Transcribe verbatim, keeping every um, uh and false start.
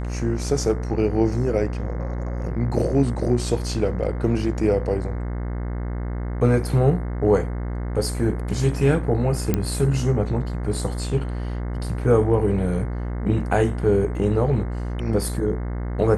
que ça, ça pourrait revenir avec un- une grosse, grosse sortie là-bas, comme G T A par exemple. Honnêtement, ouais. Parce que G T A, pour moi, c'est le seul jeu maintenant qui peut sortir et qui peut avoir une, euh, une hype euh, énorme. Mm. Parce que on va